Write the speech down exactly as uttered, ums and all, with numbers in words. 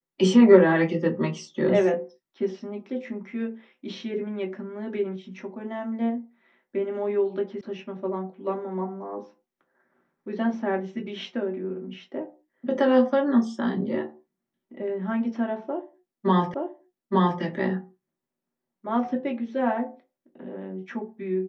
İşe göre hareket etmek istiyorsun. Evet, kesinlikle, çünkü iş yerimin yakınlığı benim için çok önemli. Benim o yoldaki taşıma falan kullanmamam lazım. O yüzden servisli bir iş de arıyorum işte. Ve tarafları nasıl sence? Ee, hangi taraflar? Mal, Maltepe. Maltepe güzel, ee, çok büyük.